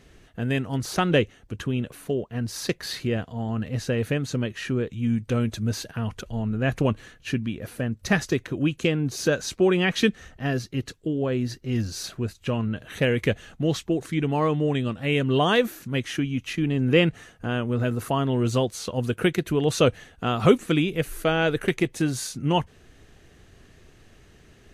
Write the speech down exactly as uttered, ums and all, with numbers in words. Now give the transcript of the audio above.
And then on Sunday between four and six here on S A F M, so make sure you don't miss out on that one. It should be a fantastic weekend's uh, sporting action, as it always is with John Gericke. More sport for you tomorrow morning on A M Live. Make sure you tune in then. Uh, we'll have the final results of the cricket. We'll also, uh, hopefully, if uh, the cricket is not